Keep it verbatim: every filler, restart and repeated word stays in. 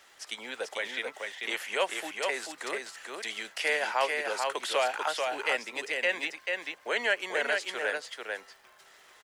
asking you the question, the question if your if food, your tastes, food good, tastes good, do you care, do you how, care it how it was cooked? So I asked you, ending, it's ending. When you're in a restaurant,